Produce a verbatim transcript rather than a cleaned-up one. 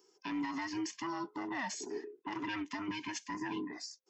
En no desinstal·lar el pedaç, perdrem també aquestes eines.